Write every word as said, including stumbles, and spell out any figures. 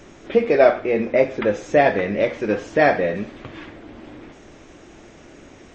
pick it up in Exodus seven. Exodus seven.